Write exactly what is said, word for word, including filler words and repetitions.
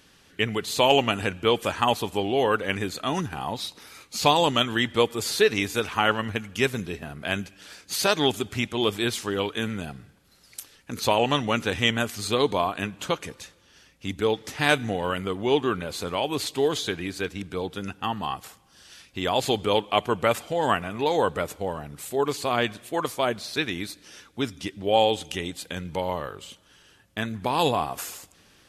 in which Solomon had built the house of the Lord and his own house, Solomon rebuilt the cities that Hiram had given to him and settled the people of Israel in them. And Solomon went to Hamath-zobah and took it. He built Tadmor in the wilderness and all the store cities that he built in Hamath. He also built Upper Beth-horon and Lower Beth-horon, fortified, fortified cities with walls, gates, and bars. And Baalath